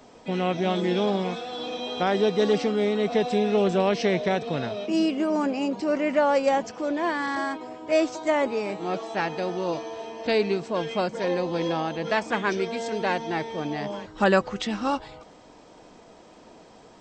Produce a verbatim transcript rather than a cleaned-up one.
اونا بیان بیرون بعضی دلشون به اینه که تو این روزه ها شرکت کنن. بیرون اینطوری رعایت کنن بهتره. مقصده و خیلی فاصله و ناره دست همگیشون درد نکنه. حالا کوچه ها